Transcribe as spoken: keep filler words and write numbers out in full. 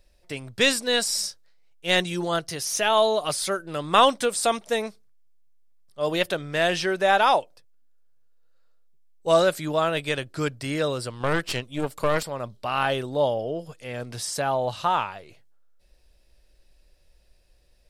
business and you want to sell a certain amount of something, well, we have to measure that out. Well, if you want to get a good deal as a merchant, you, of course, want to buy low and sell high.